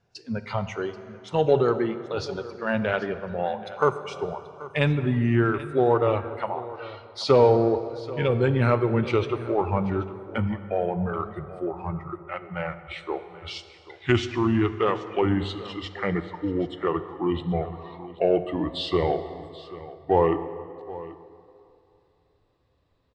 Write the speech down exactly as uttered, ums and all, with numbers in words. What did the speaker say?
in the country. Snowball Derby, listen, it's the granddaddy of them all. It's perfect storm. End of the year, Florida, come on. So, you know, then you have the Winchester four hundred and the All-American four hundred at Nashville. History at that place is just kind of cool. It's got a charisma all to itself. But